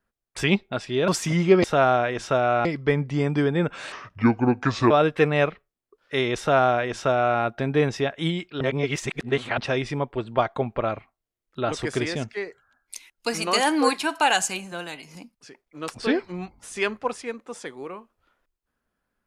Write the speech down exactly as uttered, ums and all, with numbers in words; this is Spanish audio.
Sí, así es. Sigue esa, esa vendiendo y vendiendo. Yo creo que se va a detener esa, esa tendencia y la dejachadísima pues va a comprar la Lo suscripción. Que sí es que pues si no te dan estoy... mucho para seis dólares, ¿eh? Sí, no estoy ¿Sí? cien por ciento seguro